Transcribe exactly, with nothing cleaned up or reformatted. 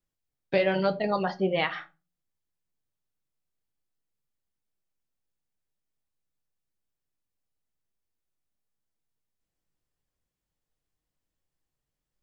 pero no tengo más idea.